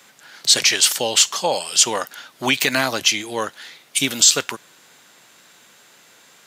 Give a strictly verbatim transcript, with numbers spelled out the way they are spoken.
such as false cause or weak analogy or even slippery.